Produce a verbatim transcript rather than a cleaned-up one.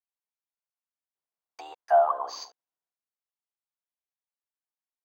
Details.